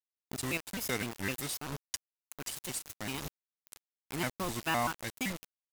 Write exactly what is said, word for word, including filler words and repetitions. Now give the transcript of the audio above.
So we have setting here this one, which is just the fan. And that goes about, I think,